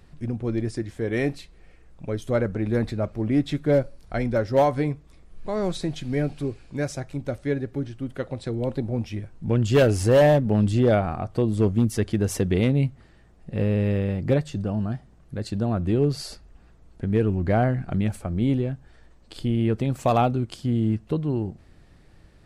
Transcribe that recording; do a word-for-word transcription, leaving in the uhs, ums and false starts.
e não poderia ser diferente, uma história brilhante na política, ainda jovem. Qual é o sentimento nessa quinta-feira, depois de tudo que aconteceu ontem? Bom dia. Bom dia, Zé. Bom dia a todos os ouvintes aqui da C B N. É, gratidão, né? Gratidão a Deus, em primeiro lugar, a minha família, que eu tenho falado que todo